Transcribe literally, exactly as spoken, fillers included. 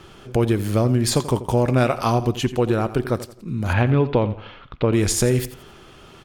pôjde veľmi vysoko corner, alebo či pôjde napríklad Hamilton, ktorý je safety,